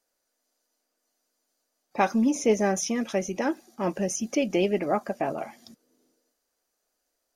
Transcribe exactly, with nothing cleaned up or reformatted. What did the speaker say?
Parmi ses anciens présidents, on peut citer David Rockefeller.